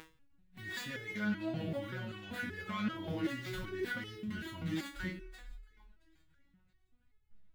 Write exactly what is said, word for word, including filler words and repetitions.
Il sert également au gouvernement fédéral au registre des faillites de son district.